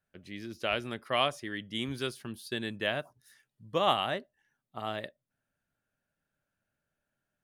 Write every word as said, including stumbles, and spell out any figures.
Jesus dies on the cross. He redeems us from sin and death. But uh,